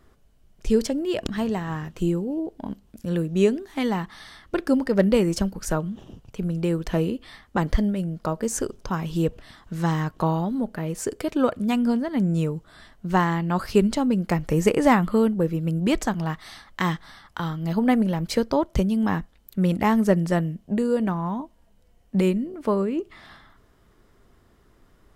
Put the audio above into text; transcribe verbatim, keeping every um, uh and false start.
thiếu chánh niệm hay là thiếu lười biếng hay là bất cứ một cái vấn đề gì trong cuộc sống, thì mình đều thấy bản thân mình có cái sự thỏa hiệp và có một cái sự kết luận nhanh hơn rất là nhiều. Và nó khiến cho mình cảm thấy dễ dàng hơn, bởi vì mình biết rằng là à, à ngày hôm nay mình làm chưa tốt, thế nhưng mà mình đang dần dần đưa nó đến với